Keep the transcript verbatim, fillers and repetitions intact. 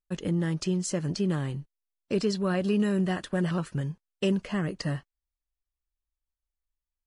in nineteen seventy-nine. It is widely known that when Hoffman, in character